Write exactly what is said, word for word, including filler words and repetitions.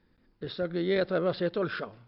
Issa għijiet ta' Baset u l-Xaw.